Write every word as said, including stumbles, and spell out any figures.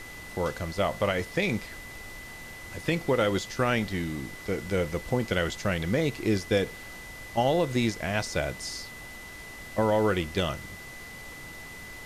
before it comes out. But I think, I think what I was trying to, the, the, the point that I was trying to make is that all of these assets are already done.